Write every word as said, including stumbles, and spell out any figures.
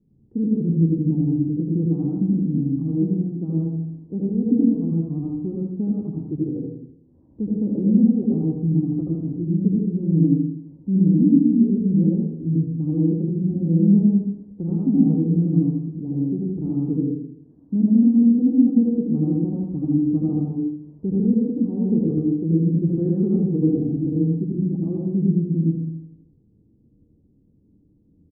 Kriegsgründe dafür warten in ihrem eigenen Staat, erklärten das Haus Habsburg für abgesetzt. Das veränderte auch die nachbarschaftlichen Beziehungen. Die Menschen lebten jetzt in zwei verschiedenen Ländern, sprachen aber immer noch die gleiche Sprache. neunzehnhundertfünfundvierzig war es auch damit vorbei. Der größte Teil der deutschstämmigen Bevölkerung wurde an die Grenzgebiete ausgewiesen.